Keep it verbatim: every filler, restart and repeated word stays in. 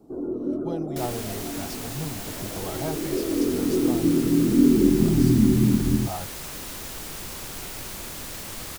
When we are in a festival mood, the people are happy, so it's a nice time. Uh,